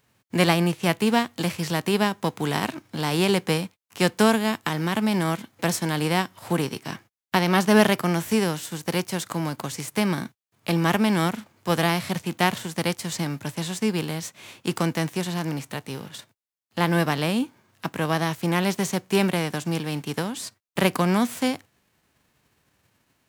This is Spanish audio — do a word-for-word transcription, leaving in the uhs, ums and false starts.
de la Iniciativa Legislativa Popular, la I L P, que otorga al Mar Menor personalidad jurídica. Además de ver reconocidos sus derechos como ecosistema, el Mar Menor podrá ejercitar sus derechos en procesos civiles y contenciosos administrativos. La nueva ley, aprobada a finales de septiembre de dos mil veintidós, reconoce